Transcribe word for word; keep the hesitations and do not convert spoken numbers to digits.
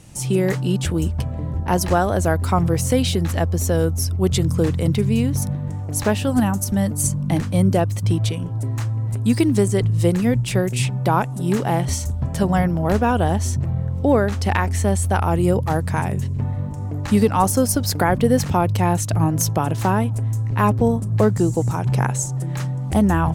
here each week, as well as our Conversations episodes, which include interviews, special announcements, and in-depth teaching. You can visit vineyard church dot U S to learn more about us or to access the audio archive. You can also subscribe to this podcast on Spotify, Apple, or Google Podcasts. And now,